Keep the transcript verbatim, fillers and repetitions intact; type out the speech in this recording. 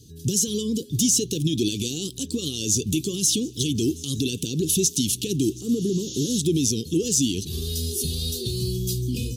Bazarland, dix-sept avenue de la Gare, Aquaraz. Décoration, rideaux, art de la table, festifs, cadeaux, ameublement, linge de maison, loisirs.